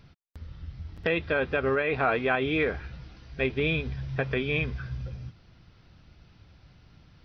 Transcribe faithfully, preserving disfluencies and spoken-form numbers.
Eta Devareha Yair, Mevin Petayim.